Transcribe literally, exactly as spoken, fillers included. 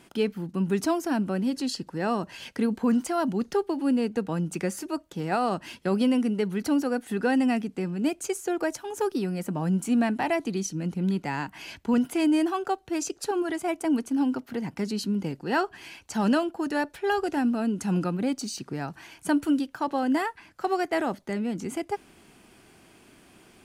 앞에 부분 물 청소 한번 해주시고요. 그리고 본체와 모터 부분에도 먼지가 수북해요. 여기는 근데 물 청소가 불가능하기 때문에 칫솔과 청소기 이용해서 먼지만 빨아들이시면 됩니다. 본체는 헝겊에 식초물을 살짝 묻힌 헝겊으로 닦아주시면 되고요. 전원 코드와 플러그도 한번 점검을 해주시고요. 선풍기 커버나 커버가 따로 없다면 이제 세탁